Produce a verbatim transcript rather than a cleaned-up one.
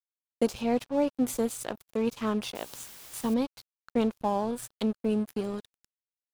The territory consists of three townships: Summit, Grand Falls, and Greenfield.